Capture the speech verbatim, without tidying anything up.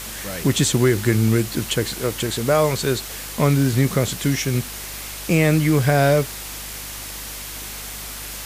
right. which is a way of getting rid of checks, of checks and balances under this new constitution. And you have